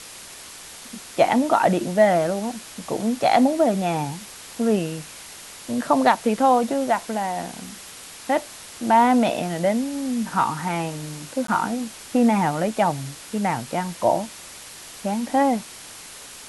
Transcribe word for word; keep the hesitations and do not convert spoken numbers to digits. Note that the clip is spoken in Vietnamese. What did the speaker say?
chả muốn gọi điện về luôn á, cũng chả muốn về nhà. Vì không gặp thì thôi, chứ gặp là hết ba mẹ rồi đến họ hàng cứ hỏi khi nào lấy chồng, khi nào cho ăn cổ, chán thế.